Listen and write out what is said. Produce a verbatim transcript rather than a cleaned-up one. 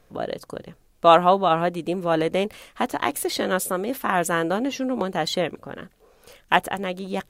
وارد کنه. بارها و بارها دیدیم والدین حتی عکس شناسنامه فرزندانشون رو منتشر میکنن. قطعا اگه یه